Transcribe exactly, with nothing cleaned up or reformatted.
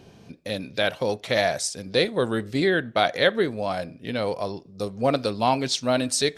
and that whole cast, and they were revered by everyone. You know, uh, the one of the longest running sit-